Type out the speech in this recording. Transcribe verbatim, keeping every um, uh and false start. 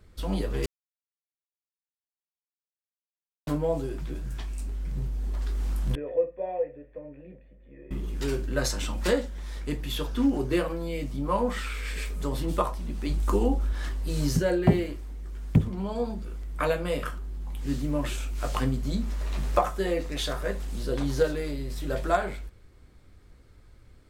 Il y avait un moment de, de, de repas et de temps de libre, si tu veux. Là, ça chantait. Et puis surtout, au dernier dimanche, dans une partie du Pays de Caux, ils allaient, tout le monde, à la mer. Le dimanche après-midi, ils partaient avec les charrettes, ils, ils allaient sur la plage.